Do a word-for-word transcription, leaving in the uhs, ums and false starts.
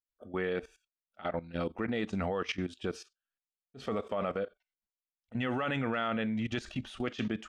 with, I don't know, grenades and horseshoes, just, just for the fun of it. And you're running around and you just keep switching between